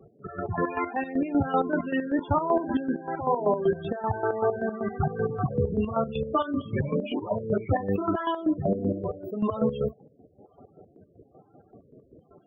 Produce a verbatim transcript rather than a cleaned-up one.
hanging out the village hall just for a child. Much fun, strange, what's the settle down? What's the munch?